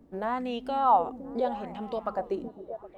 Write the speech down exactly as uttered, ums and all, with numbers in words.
หน้านี้ก็ยังเห็นทำตัวปกติ